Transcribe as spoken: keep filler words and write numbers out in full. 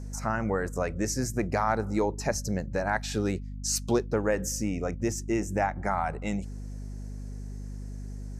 time where it's like, this is the God of the Old Testament that actually split the Red Sea. Like, this is that God. And